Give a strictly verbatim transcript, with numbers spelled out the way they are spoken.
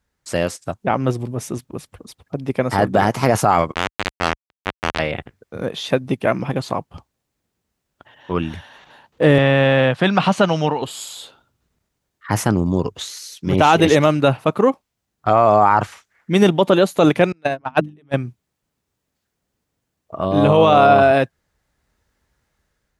بس يا اسطى، يا عم اصبر بس، اصبر اصبر اصبر، هديك انا هات سؤال بقى، هات دلوقتي. حاجة صعبة بقى يعني. مش هديك يا عم حاجة صعبة. قول لي. آه فيلم حسن ومرقص حسن ومرقص، بتاع ماشي عادل قشطة. امام ده، فاكره؟ اه اه عارف. مين البطل يا اسطى اللي كان مع عادل امام؟ اللي هو اه